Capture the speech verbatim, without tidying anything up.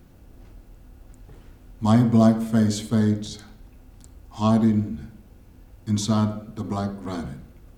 My black face fades, hiding inside the black granite.